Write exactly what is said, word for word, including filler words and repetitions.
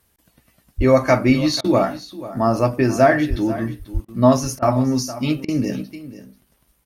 Eu acabei de suar, mas apesar de tudo, nós estávamos entendendo.